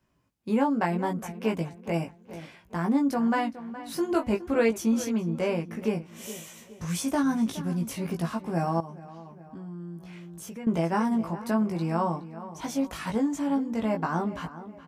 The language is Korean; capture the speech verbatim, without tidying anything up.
이런 말만 듣게 될 때 나는 정말 순도 백 퍼센트의 진심인데 그게 무시당하는 기분이 들기도 하고요. 음, 지금 내가 하는 걱정들이요. 사실 다른 사람들의 마음 받